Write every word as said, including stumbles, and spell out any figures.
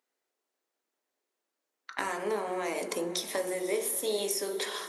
Ah, não, é, tem que fazer exercício.